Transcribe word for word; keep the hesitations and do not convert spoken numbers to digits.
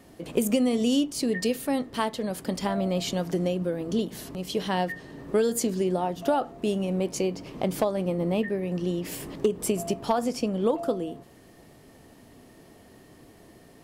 It's going to lead to a different pattern of contamination of the neighboring leaf. If you have relatively large drop being emitted and falling in the neighboring leaf, it is depositing locally.